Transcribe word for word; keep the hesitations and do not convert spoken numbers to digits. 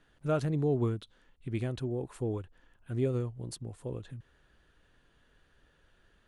Without any more words, he began to walk forward, and the other once more followed him.